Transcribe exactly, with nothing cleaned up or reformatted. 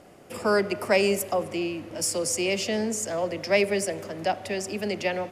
Heard the cries of the associations and all the drivers and conductors, even the general